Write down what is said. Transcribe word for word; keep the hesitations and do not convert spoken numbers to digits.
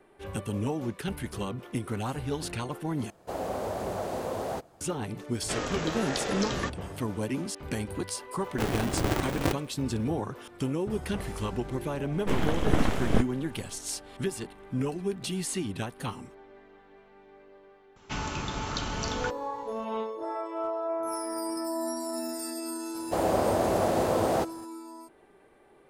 at the Knollwood Country Club in Granada Hills, California. Designed with superb events in mind. For weddings, banquets, corporate events, private functions, and more, the Knollwood Country Club will provide a memorable event for you and your guests. Visit knollwood g c dot com.